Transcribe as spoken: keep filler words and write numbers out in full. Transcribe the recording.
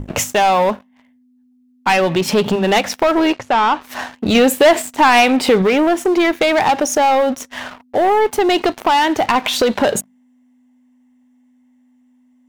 So I will be taking the next four weeks off. Use this time to re-listen to your favorite episodes or to make a plan to actually put